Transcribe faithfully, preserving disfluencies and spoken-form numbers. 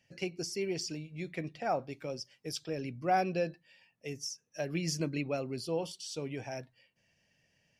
take this seriously, you can tell because it's clearly branded, it's uh, reasonably well resourced. So you had